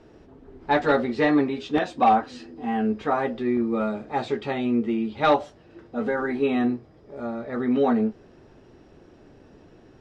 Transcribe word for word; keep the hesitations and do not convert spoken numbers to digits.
After I've examined each nest box and tried to uh, ascertain the health of every hen uh, every morning,